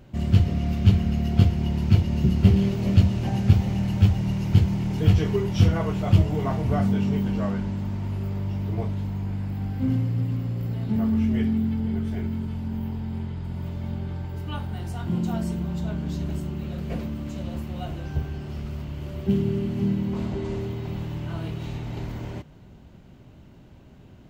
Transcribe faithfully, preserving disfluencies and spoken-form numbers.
Chcę cię przerobić na pół, na pół gwiazdę, już nie wiedziałem. To mod. Tako śmietnik, nie na sen. Sploh ne, sam počasi bo šla še da sem bila začela zdoladati. Ali